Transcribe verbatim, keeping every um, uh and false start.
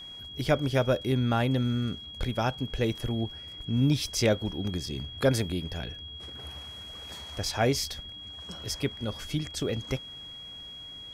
Ich habe mich aber in meinem privaten Playthrough nicht sehr gut umgesehen. Ganz im Gegenteil. Das heißt, es gibt noch viel zu entdecken.